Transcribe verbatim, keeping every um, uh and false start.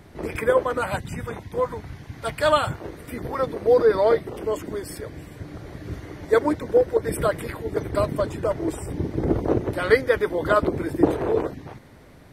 e criar uma narrativa em torno daquela figura do Moro herói que nós conhecemos. E é muito bom poder estar aqui com o deputado Fatih Damus, que além de advogado do presidente Lula,